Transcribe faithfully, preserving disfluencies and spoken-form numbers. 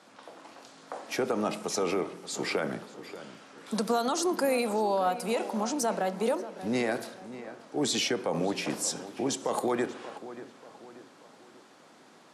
Что там наш пассажир с ушами? Дуплоноженка его отверг, можем забрать. Берем? Нет. Пусть еще помучается. Пусть походит.